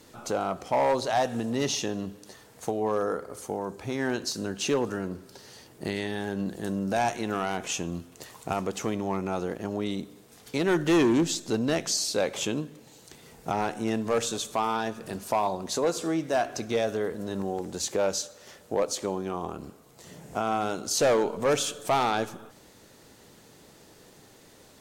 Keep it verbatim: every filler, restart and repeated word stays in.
Uh, Paul's admonition for for parents and their children, and and that interaction uh, between one another. And we introduced the next section uh, in verses five and following. So let's read that together, and then we'll discuss what's going on. Uh, so verse five.